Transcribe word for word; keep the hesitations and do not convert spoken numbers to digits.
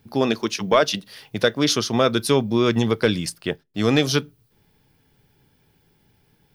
нікого не хочу бачити. І так вийшло, що в мене до цього були одні вокалістки. І вони вже